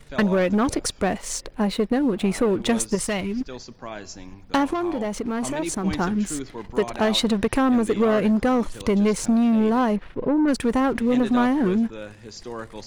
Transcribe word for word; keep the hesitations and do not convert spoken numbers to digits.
And were it not expressed, I should know what you thought just the same. I've wondered at it myself sometimes, that I should have become, as it were, engulfed in this new life, almost without will of my own.